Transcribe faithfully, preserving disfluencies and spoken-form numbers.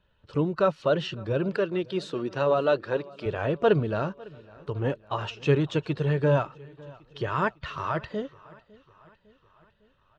Bathroom का फर्श गर्म करने की सुविधा वाला घर किराए पर मिला तो मैं आश्चर्यचकित रह गया। क्या ठाठ है!